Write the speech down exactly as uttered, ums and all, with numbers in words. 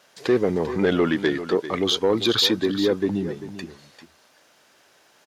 Stevano nell'Oliveto allo svolgersi degli avvenimenti.